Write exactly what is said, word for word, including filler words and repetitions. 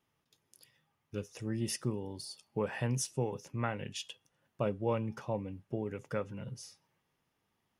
The three schools were henceforth managed by one common Board of Governors.